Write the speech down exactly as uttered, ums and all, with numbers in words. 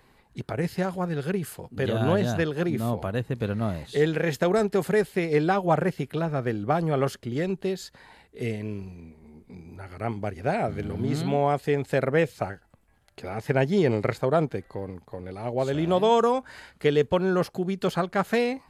Y parece agua del grifo, pero ya, no ya. es del grifo. No, parece, pero no es. El restaurante ofrece el agua reciclada del baño a los clientes en una gran variedad. De lo mm. mismo hacen cerveza, que la hacen allí en el restaurante con, con el agua sí. del inodoro, que le ponen los cubitos al café